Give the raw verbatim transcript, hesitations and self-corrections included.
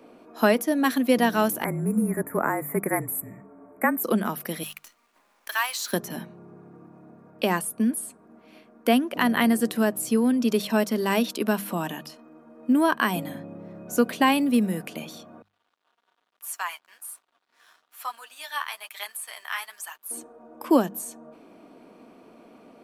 Heute machen wir daraus ein Mini-Ritual für Grenzen. Ganz unaufgeregt. Drei Schritte. Erstens, denk an eine Situation, die dich heute leicht überfordert. Nur eine, so klein wie möglich. Zweitens, formuliere eine Grenze in einem Satz. Kurz.